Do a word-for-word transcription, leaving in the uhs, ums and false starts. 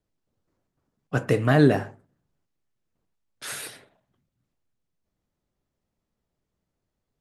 Guatemala.